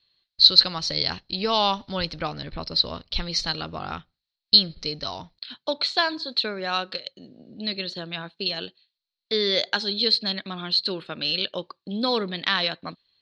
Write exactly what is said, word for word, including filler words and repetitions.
så ska man säga, jag mår inte bra när du pratar så. Kan vi snälla bara inte idag. Och sen så tror jag, nu kan du säga om jag har fel, i, alltså just när man har en stor familj och normen är ju att man